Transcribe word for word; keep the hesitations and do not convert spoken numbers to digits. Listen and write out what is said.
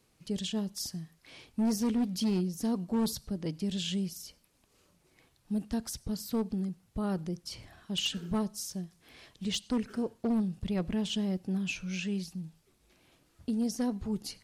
держаться. Не за людей, за Господа держись. Мы так способны падать, ошибаться. Лишь только Он преображает нашу жизнь. И не забудь,